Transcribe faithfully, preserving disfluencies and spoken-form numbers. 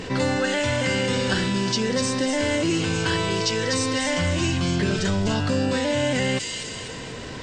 away. I need you to stay. I need you to stay. Girl, don't walk away.